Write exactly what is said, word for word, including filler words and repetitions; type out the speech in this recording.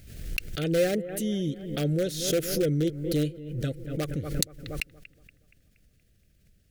Anayanti amwe software meken dan kpaku.